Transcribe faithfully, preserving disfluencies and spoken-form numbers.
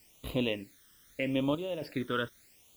Helen, en memoria de la escritora